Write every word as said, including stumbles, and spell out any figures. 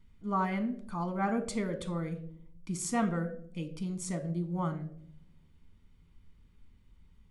Lyon, Colorado Territory, December eighteen seventy-one.